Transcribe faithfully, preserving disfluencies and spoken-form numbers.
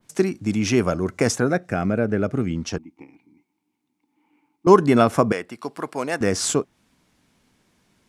dirigeva l'orchestra da camera della provincia di Terni. L'ordine alfabetico propone adesso